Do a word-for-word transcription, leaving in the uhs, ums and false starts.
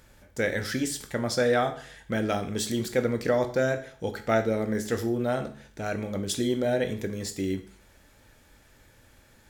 en schism kan man säga mellan muslimska demokrater och Biden-administrationen, där många muslimer, inte minst i